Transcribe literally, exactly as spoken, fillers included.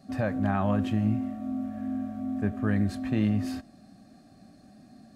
Technology that brings peace.